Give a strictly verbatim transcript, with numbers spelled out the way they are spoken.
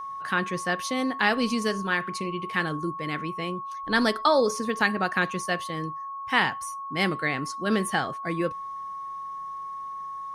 contraception, I always use it as my opportunity to kind of loop in everything. And I'm like, oh, since we're talking about contraception, P A P S, mammograms, women's health, are you a